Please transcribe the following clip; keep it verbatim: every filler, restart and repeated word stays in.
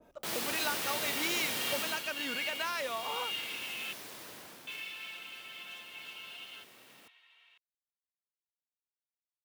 ผมไม่ได้รักเขาไงพี่ผมไม่รักกันจะอยู่ด้วยกันได้หรอ